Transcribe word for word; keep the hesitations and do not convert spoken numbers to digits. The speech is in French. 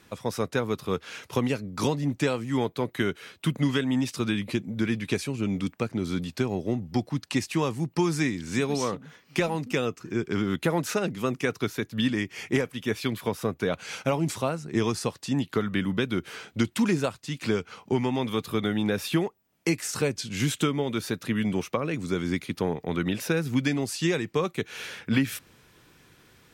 À France Inter, votre première grande interview en tant que toute nouvelle ministre de l'Éducation. Je ne doute pas que nos auditeurs auront beaucoup de questions à vous poser. zéro un quarante-quatre, euh, quarante-cinq vingt-quatre sept mille et, et application de France Inter. Alors une phrase est ressortie, Nicole Belloubet, de, de tous les articles au moment de votre nomination, extraite justement de cette tribune dont je parlais, que vous avez écrite en, en deux mille seize. Vous dénonciez à l'époque les